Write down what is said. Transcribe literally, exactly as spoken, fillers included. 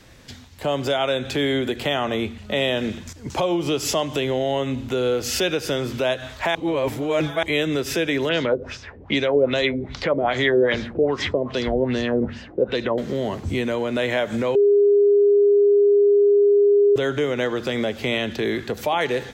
comes out into the county and imposes something on the citizens that have one in the city limits, you know, and they come out here and force something on them that they don't want, you know, and they have no, they're doing everything they can to, to fight it.